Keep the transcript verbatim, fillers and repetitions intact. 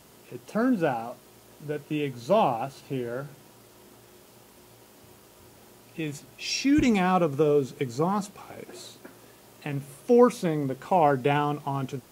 it turns out that the exhaust here is shooting out of those exhaust pipes and forcing the car down onto